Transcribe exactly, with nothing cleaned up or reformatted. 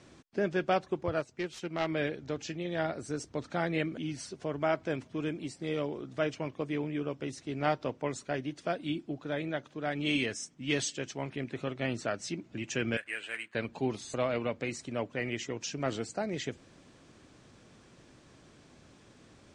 W tym wypadku po raz pierwszy mamy do czynienia ze spotkaniem i z formatem, w którym istnieją dwaj członkowie Unii Europejskiej, NATO, Polska i Litwa, i Ukraina, która nie jest jeszcze członkiem tych organizacji. Liczymy, jeżeli ten kurs proeuropejski na Ukrainie się utrzyma, że stanie się